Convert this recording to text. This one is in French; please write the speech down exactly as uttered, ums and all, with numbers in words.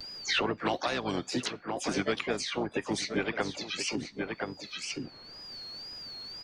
Sur le plan aéronautique, ces évacuations étaient considérées comme difficiles.